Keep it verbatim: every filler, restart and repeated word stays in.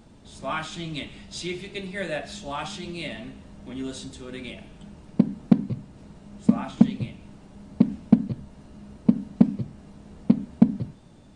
Sloshing in. See if you can hear that sloshing in when you listen to it again. Sloshing in.